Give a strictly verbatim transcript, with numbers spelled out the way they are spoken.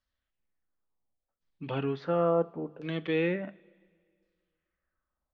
भरोसा टूटने पे